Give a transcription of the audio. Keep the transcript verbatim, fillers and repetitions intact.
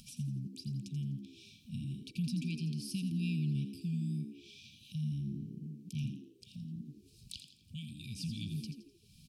some, some time uh, to concentrate in the subway or in my car. Um, yeah. Um, yeah, it's really